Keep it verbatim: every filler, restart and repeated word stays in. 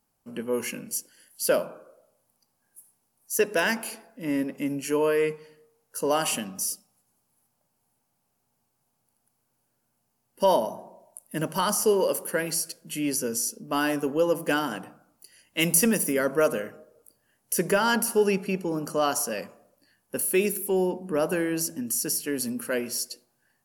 of devotions. So, sit back and enjoy Colossians. Paul, an apostle of Christ Jesus by the will of God, and Timothy, our brother, to God's holy people in Colossae, the faithful brothers and sisters in Christ,